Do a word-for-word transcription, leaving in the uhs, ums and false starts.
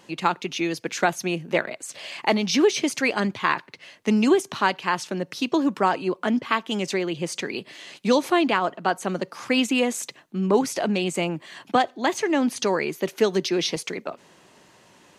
You talk to Jews, but trust me, there is. And in Jewish History Unpacked, the newest podcast from the people who brought you Unpacking Israeli History, you'll find out about some of the craziest, most amazing, but lesser-known stories that fill the Jewish history book.